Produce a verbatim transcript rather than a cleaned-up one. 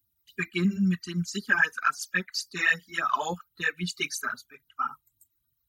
Ich beginne mit dem Sicherheitsaspekt, der hier auch der wichtigste Aspekt war.